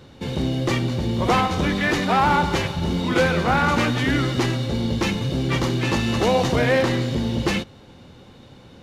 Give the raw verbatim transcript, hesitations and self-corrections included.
I'm sick and tired fooling around with you. Oh, baby.